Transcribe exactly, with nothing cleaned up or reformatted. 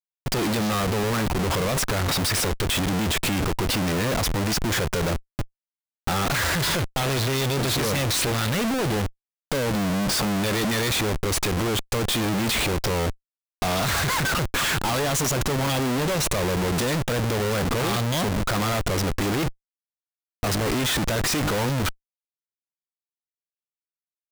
to idem na dovolenku do Chorvátska, som si chcel točiť rybičky, kokotiny, ne? Aspoň vyskúšať teda. A, ale že je to si nejak v slanej vode? To som nevie, neriešil, proste budeš točiť rybičky o to. A, ale ja som sa k tomu ani nedostal, lebo deň pred dovolenkou kamaráta sme pili a sme išli taxíkom